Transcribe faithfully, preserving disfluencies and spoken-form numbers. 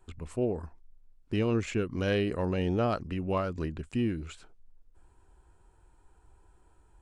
before. The ownership may or may not be widely diffused.